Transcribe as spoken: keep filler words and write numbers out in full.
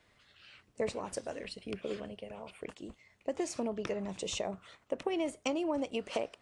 There's lots of others if you really want to get all freaky, but this one will be good enough to show. The point is, anyone that you pick